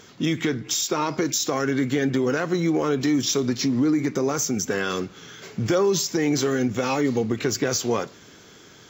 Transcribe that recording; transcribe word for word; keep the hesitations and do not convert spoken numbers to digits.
You could stop it, start it again, do whatever you want to do so that you really get the lessons down. Those things are invaluable because guess what?